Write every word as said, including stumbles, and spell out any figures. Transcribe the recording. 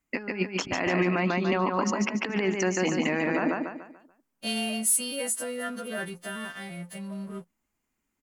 Uy, claro, me imagino. O sea, que tú eres docente, ¿verdad? Eh, sí, estoy dándole ahorita, eh, tengo un grupo